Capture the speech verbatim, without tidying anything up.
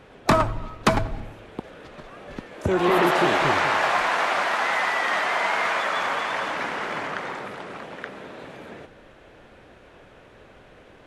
thirty-two.